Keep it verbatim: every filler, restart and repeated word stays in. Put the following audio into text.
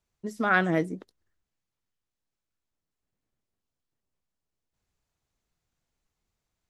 نسمع عنها دي.